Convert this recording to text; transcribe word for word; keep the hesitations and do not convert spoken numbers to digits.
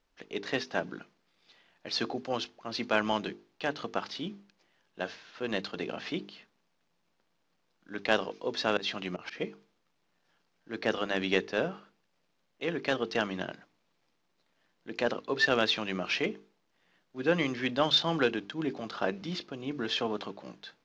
est très stable. Elle se compose principalement de quatre parties: la fenêtre des graphiques, le cadre observation du marché, le cadre navigateur et le cadre terminal. Le cadre observation du marché vous donne une vue d'ensemble de tous les contrats disponibles sur votre compte.